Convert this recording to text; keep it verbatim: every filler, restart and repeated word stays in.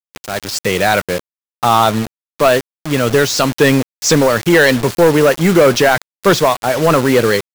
I just stayed out of it. Um, but, you know, there's something similar here. And before we let you go, Jack, first of all, I want to reiterate,